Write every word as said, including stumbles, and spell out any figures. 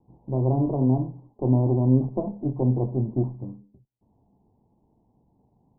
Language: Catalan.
de gran renom com a organista i contrapuntista.